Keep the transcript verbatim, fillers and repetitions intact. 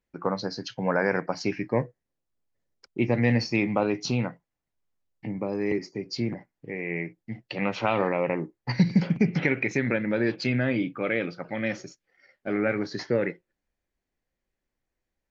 que conoces hecho como la Guerra del Pacífico, y también este, invade China, invade este, China, eh, que no es raro, la verdad. Creo que siempre han invadido China y Corea, los japoneses, a lo largo de su historia.